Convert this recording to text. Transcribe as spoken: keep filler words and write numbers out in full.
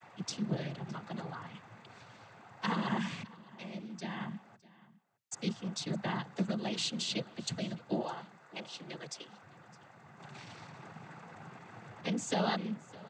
I T word, I'm not going to lie. Uh, and uh, speaking to you about the relationship between awe and humility. And so, um,